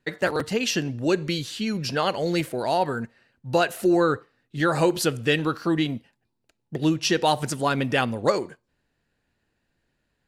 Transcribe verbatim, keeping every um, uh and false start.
that rotation would be huge, not only for Auburn, but for your hopes of then recruiting blue chip offensive linemen down the road.